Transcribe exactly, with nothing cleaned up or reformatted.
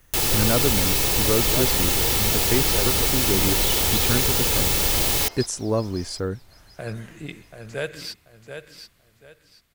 In another minute, he rose to his feet, and with a face perfectly radiant, he turned to the friend. "It's lovely, sir." And, he, and that's, and that's, and that's